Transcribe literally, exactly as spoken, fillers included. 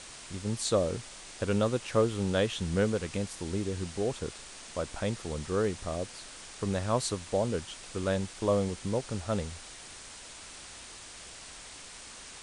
Even so, had another chosen nation murmured against the leader who brought it, by painful and dreary paths, from the house of bondage to the land flowing with milk and honey,